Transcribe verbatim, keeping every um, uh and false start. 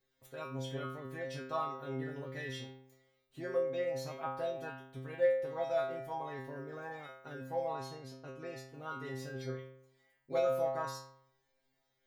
the atmosphere from future time and given location. Human beings have attempted to predict the weather informally for millennia and formally since at least the nineteenth century. Weather forecasts